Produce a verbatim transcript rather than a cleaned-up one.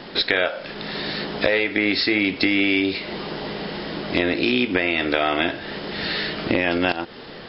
It's got A, B, C, D, and E band on it, and uh,